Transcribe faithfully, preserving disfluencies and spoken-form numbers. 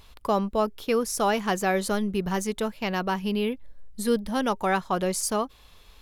কমপক্ষেও ছয় হাজাৰজন বিভাজিত সেনাবাহিনীৰ যুদ্ধ নকৰা সদস্য